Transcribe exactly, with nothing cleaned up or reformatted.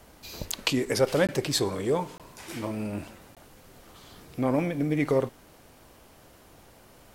Chi, esattamente chi sono io? Non, no, non mi, non mi ricordo.